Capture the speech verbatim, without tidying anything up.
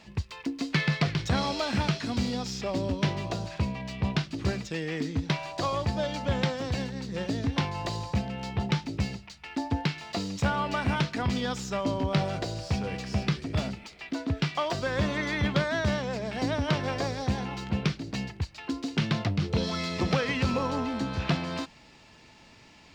Tell me how come you're so pretty, oh baby. Tell me how come you're so uh, sexy, uh, oh baby. The way you move